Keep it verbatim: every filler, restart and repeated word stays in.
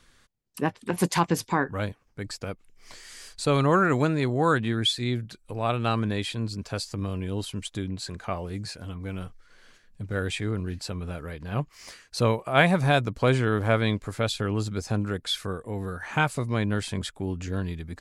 That's, that's the toughest part. Right. Big step. So in order to win the award, you received a lot of nominations and testimonials from students and colleagues, and I'm going to embarrass you and read some of that right now. So I have had the pleasure of having Professor Elizabeth Hendricks for over half of my nursing school journey to become